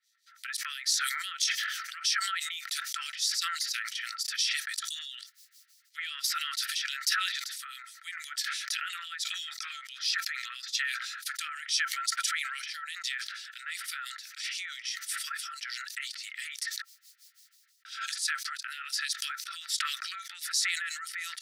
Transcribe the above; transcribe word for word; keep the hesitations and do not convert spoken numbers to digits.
But it's flying so much, Russia might need to dodge some sanctions to ship it all. We asked an artificial intelligence firm, Winwood, to analyse all global shipping last year for direct shipments between Russia and India, and they found a huge five hundred eighty-eight. A separate analysis by Polestar Global for C N N revealed